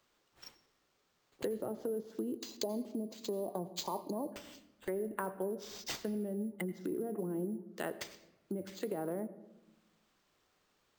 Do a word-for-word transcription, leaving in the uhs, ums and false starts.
There's also a sweet, dense mixture of pop milk, grated apples, cinnamon, and sweet red wine that's mixed together.